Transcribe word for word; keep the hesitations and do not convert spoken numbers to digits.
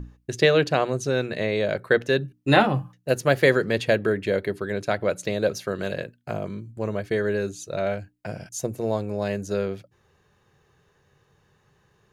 Is Taylor Tomlinson a uh, cryptid? No. That's my favorite Mitch Hedberg joke if we're going to talk about stand-ups for a minute. Um, one of my favorite is uh, uh, something along the lines of,